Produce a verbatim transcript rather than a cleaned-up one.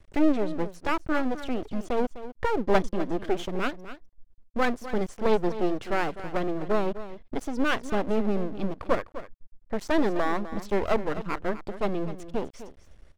strangers would stop her on the street and say, "God bless you, Lucretia Mott." Once, when a slave was being tried for running away, Missus Mott sat near him in the court, her son-in-law, Mister Edward Hopper, defending his case.